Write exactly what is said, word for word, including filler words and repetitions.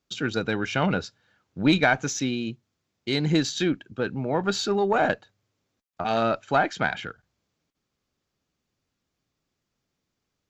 posters that they were showing us, we got to see in his suit, but more of a silhouette, uh, Flag Smasher.